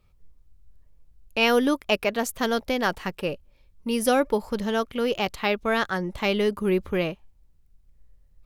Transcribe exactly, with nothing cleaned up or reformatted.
এওঁলোক একেটা স্থানতে নাথাকে, নিজৰ পশুধনক লৈ এঠাইৰ পৰা আন ঠাইলৈ ঘূৰি ফুৰে।